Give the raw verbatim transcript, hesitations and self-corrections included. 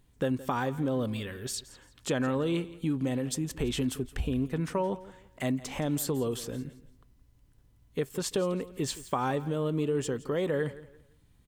than five millimeters. Generally, you manage these patients with pain control and tamsulosin. If the stone is five millimeters or greater,